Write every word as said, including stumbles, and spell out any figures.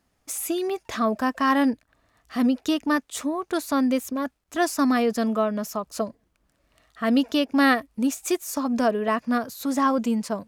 सीमित ठाउँका कारण, हामी केकमा छोटो सन्देश मात्र समायोजन गर्न सक्छौँ। हामी केकमा निश्चित शब्दहरू राख्न सुझाउ दिन्छौँ।